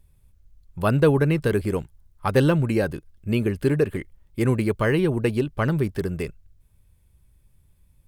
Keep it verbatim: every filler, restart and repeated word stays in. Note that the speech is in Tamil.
வந்தவுடனே தருகிறோம். அதெல்லாம் முடியாது. நீங்கள் திருடர்கள். என்னுடைய பழைய உடையில் பணம் வைத்திருந்தேன்.